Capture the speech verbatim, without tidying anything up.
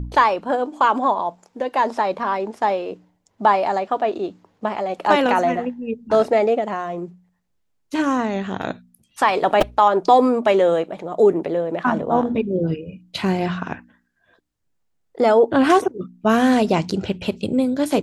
ใส่เพิ่มความหอมด้วยการใส่ไทม์ใส่ใบอะไรเข้าไปอีกใบอะไรเอ่อไม่โรกับสอะไรแมนะรี่โรสแมค่ะรี่กับไทม์ใช่ค่ะใส่ลงไปตอนต้มไปเลยหมายถึงว่าอุ่นไปเลยไหมตอนคะหรือว่าต้มไปเลยใช่ค่ะแล้วแล้วถ้าสมมติว่าอยากกินเผ็ดๆนิดนึงก็ใส่